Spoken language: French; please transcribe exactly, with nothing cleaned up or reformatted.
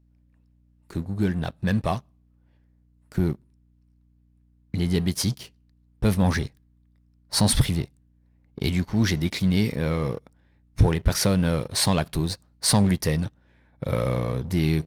que Google n'a même pas, que les diabétiques peuvent manger sans se priver. Et du coup, j'ai décliné euh, pour les personnes sans lactose, sans gluten, euh, des